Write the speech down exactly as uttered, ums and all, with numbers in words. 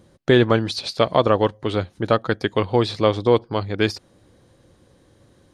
Bell valmistas ta adrakorpuse, mida hakati kolhoosis lausa tootma ja testimiseks.